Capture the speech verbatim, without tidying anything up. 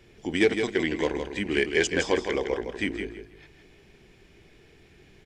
cubierto que lo incorruptible es mejor que lo corruptible.